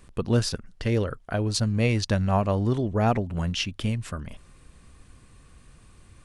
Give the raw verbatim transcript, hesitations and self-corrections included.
But listen, Taylor, I was amazed and not a little rattled when she came for me.